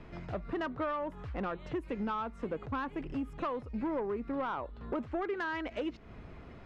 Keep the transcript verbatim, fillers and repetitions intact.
of pinup girls and artistic nods to the classic East Coast brewery throughout. With forty-nine H